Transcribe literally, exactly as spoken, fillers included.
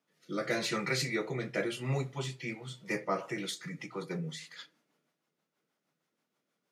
La canción recibió comentarios muy positivos de parte de los críticos de música.